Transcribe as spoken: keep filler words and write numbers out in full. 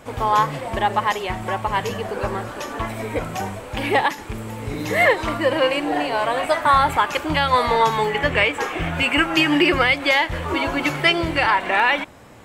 Setelah berapa hari ya? Berapa hari gitu gak masuk. Serelin nih orang tuh kalau sakit nggak ngomong-ngomong gitu guys. Di grup diem-diem aja. Ujuk-ujuk teh nggak ada aja.